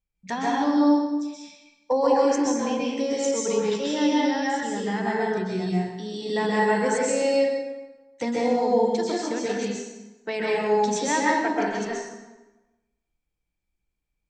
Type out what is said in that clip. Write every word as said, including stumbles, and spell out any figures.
dado hoy justamente sobre qué haría si ganara la lotería. Y la verdad es que tengo muchas opciones, pero quisiera compartirlas